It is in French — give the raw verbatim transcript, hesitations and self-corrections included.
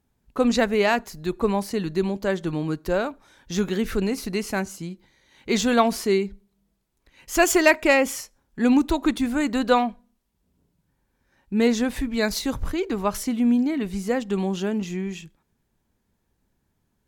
Comme j'avais hâte de commencer le démontage de mon moteur, je griffonnais ce dessin-ci, et je lançais. « Ça, c'est la caisse. Le mouton que tu veux est dedans. » Mais je fus bien surpris de voir s'illuminer le visage de mon jeune juge.